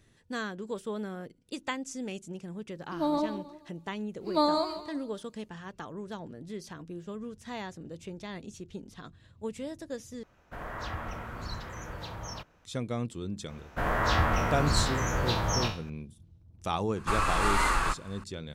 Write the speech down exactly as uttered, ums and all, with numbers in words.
那如果说呢，一单吃梅子，你可能会觉得啊，好像很单一的味道。但如果说可以把它导入到我们日常，比如说入菜啊什么的，全家人一起品尝，我觉得这个是像刚刚主任讲的，单吃会会很乏味，比较乏味，是按那讲的。